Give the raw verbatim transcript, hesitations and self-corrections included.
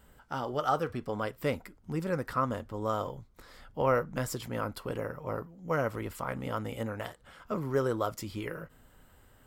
uh, what other people might think. Leave it in the comment below, or message me on Twitter or wherever you find me on the internet. I would really love to hear.